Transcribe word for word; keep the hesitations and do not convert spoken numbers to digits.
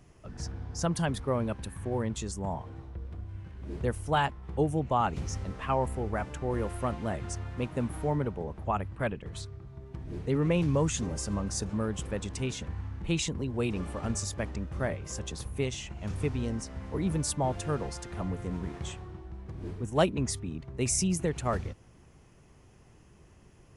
bugs, sometimes growing up to four inches long. Their flat, oval bodies and powerful raptorial front legs make them formidable aquatic predators. They remain motionless among submerged vegetation, patiently waiting for unsuspecting prey such as fish, amphibians, or even small turtles to come within reach. With lightning speed, they seize their target,